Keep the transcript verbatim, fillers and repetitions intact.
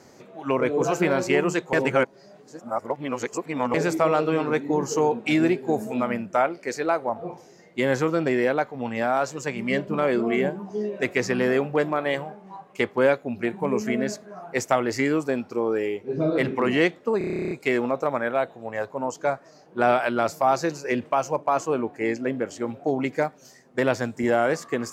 Los recursos financieros, económicos, se está hablando de un recurso hídrico fundamental que es el agua. Y en ese orden de ideas la comunidad hace un seguimiento, una veeduría de que se le dé un buen manejo que pueda cumplir con los fines establecidos dentro del proyecto y que de una u otra manera la comunidad conozca la, las fases, el paso a paso de lo que es la inversión pública de las entidades que en este